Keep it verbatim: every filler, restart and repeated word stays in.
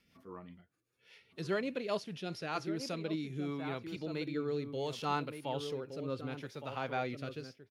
for running back. Is there anybody else who jumps out to you as somebody who, you know, people maybe are really bullish on, but falls short in some of those metrics of the high value touches?